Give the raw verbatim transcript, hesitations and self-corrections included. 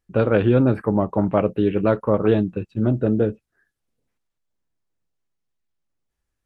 de regiones como a compartir la corriente, ¿sí me entendés?